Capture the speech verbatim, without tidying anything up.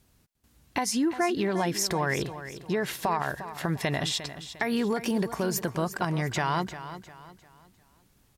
As you write your life story, you're far from finished. Are you looking to close the book on your job?